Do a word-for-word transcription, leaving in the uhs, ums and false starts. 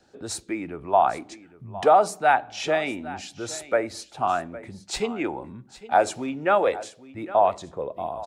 the speed of light, does that change the space-time continuum as we know it? The article asks.